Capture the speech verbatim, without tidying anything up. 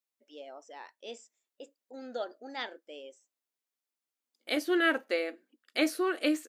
pie, o sea, es, es un don, un arte es. Es un arte, es un, es,